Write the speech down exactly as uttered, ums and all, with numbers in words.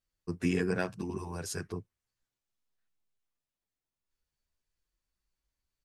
होती है अगर आप दूर हो घर से तो।